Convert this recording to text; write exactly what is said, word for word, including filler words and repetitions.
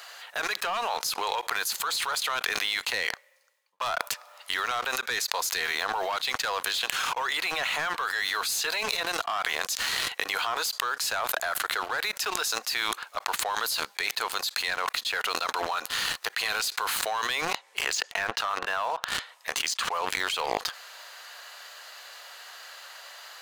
And McDonald's will open its first restaurant in the U K. But you're not in the baseball stadium or watching television or eating a hamburger. You're sitting in an audience in Johannesburg, South Africa, ready to listen to a performance of Beethoven's Piano Concerto number one. The pianist performing is Anton Nell, and he's twelve years old.